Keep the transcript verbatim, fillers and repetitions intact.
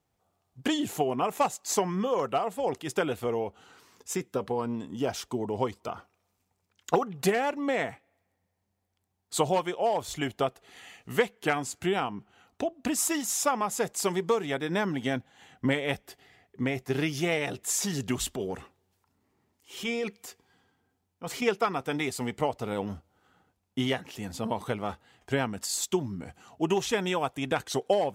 byfånar fast som mördar folk istället för att sitta på en gärdsgård och hojta. Och därmed så har vi avslutat veckans program på precis samma sätt som vi började, nämligen med ett, med ett rejält sidospår. Helt, något helt annat än det som vi pratade om egentligen, som var själva programmets stomme. Och då känner jag att det är dags att av,